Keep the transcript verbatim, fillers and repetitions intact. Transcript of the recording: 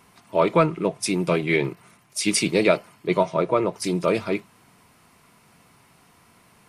海軍陸戰隊員。此前一日，美國海軍陸戰隊喺